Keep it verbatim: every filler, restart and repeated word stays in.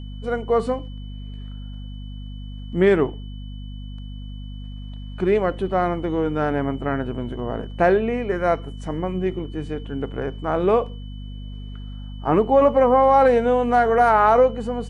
కోసం మీరు క్రీం అచ్యుతానంద గోవింద అనే మంత్రాన్ని జపించుకోవాలి. తల్లి లేదా సంబంధికులు చేసేటువంటి ప్రయత్నాల్లో అనుకూల ప్రభావాలు ఎన్ని ఉన్నా కూడా ఆరోగ్య సమస్య